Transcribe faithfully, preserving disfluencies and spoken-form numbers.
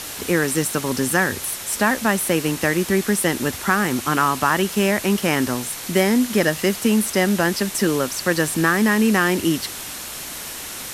Irresistible desserts. Start by saving thirty-three percent with Prime on all body care and candles. Then get a fifteen stem bunch of tulips for just nine ninety-nine each.